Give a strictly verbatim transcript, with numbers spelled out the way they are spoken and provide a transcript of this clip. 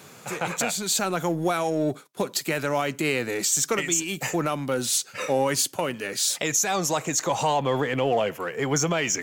It doesn't sound like a well put together idea, this. There's got to be equal numbers or it's pointless. It sounds like it's got Harmer written all over it. It was amazing.